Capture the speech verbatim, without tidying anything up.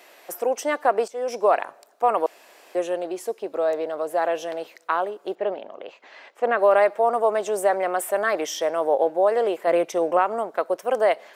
Stručnjaka biće još gora. Ponovo bilježeni visoki brojevi novozaraženih, ali i preminulih. Crna Gora je ponovo među zemljama sa najviše novo oboljelih, a riječ je uglavnom, kako tvrde,